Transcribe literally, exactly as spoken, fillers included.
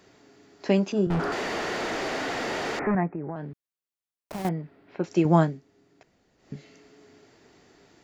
twenty, two ninety one, ten, fifty one.